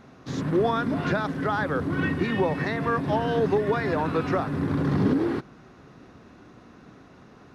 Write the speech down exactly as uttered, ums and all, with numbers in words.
One tough driver. He will hammer all the way on the truck.